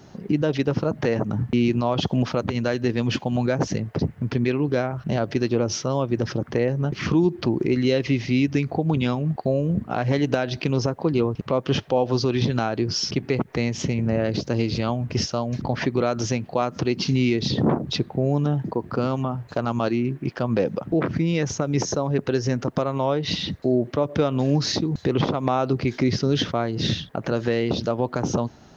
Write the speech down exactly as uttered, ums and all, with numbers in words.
e da vida fraterna. E nós, como fraternidade, devemos comungar sempre. Em primeiro lugar, é a vida de oração, a vida fraterna. Fruto, ele é vivido em comunhão com a realidade que nos acolheu, os próprios povos originários que pertencem, né, a esta região, que são configurados em quatro etnias: Ticuna, Cocama, Canamari e Cambeba. Por fim, essa missão representa para nós o próprio anúncio pelo chamado que Cristo nos faz, através da vocação